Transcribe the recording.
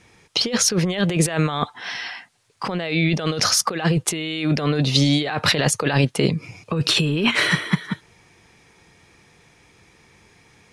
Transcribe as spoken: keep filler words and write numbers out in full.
Pire souvenir d'examen qu'on a eu dans notre scolarité ou dans notre vie après la scolarité. Ok.